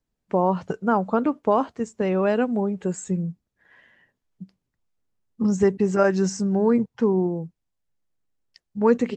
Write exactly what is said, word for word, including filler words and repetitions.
Porta. Não, quando o Porta estreou era muito assim. Uns episódios muito, muito que